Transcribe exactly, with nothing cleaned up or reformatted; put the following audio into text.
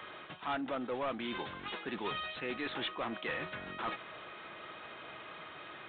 한반도와 미국 그리고 세계 소식과 함께 각